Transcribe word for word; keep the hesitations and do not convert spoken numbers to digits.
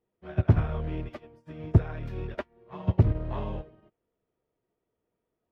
How many M Cs I eat up?